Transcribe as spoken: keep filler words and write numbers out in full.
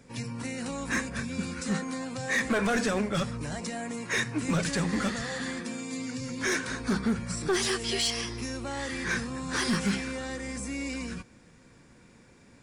मैं मर जाऊंगा, मर जाऊंगा। I love you, Shahid. I love you.